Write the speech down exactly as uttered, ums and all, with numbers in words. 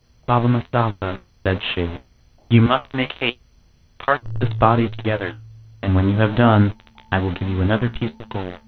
Baba Mustapha, said she, you must make haste, part this body together, and when you have done, I will give you another piece of gold.